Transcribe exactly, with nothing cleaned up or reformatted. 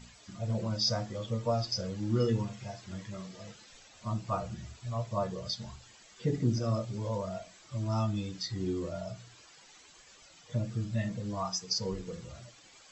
I don't want to sack the Elspeth Blast because I really want to cast my drone like on five mana, and I'll probably go a Swamp. Kithkin Zealot will uh, allow me to uh, kind of prevent the loss that Soul Reaper will have.